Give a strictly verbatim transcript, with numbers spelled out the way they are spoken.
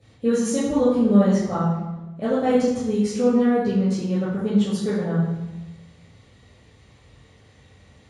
He was a simple-looking lawyer's clerk, elevated to the extraordinary dignity of a provincial scrivener.